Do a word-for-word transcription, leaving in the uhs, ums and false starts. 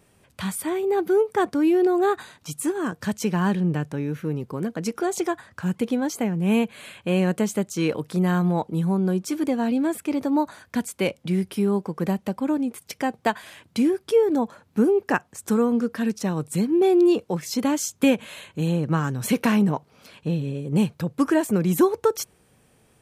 多彩な文化というのが実は価値があるんだというふうにこうなんか軸足が変わってきましたよね、えー、私たち沖縄も日本の一部ではありますけれども、かつて琉球王国だった頃に培った琉球の文化、ストロングカルチャーを前面に押し出して、えー、まああの世界の、えーね、トップクラスのリゾート地